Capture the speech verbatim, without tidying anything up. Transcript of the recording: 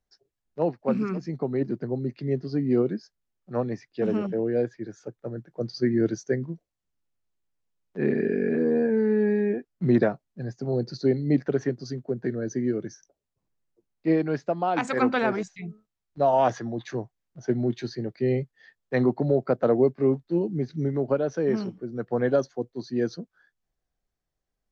No, ¿cuál de estos cinco mil? Yo tengo mil quinientos seguidores. No, ni siquiera, uh-huh. yo te voy a decir exactamente cuántos seguidores tengo. Eh, mira, en este momento estoy en mil trescientos cincuenta y nueve seguidores. Que no está mal. ¿Hace cuánto pues, la abriste? No, hace mucho, hace mucho, sino que tengo como catálogo de producto. Mi, mi mujer hace eso, uh-huh. pues me pone las fotos y eso.